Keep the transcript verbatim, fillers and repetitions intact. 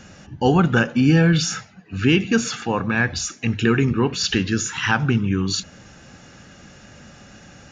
Over the years, various formats including group stages have been used.